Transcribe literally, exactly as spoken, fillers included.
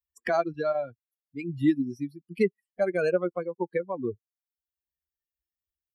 caros já vendidos, assim, porque, cara, a galera vai pagar qualquer valor.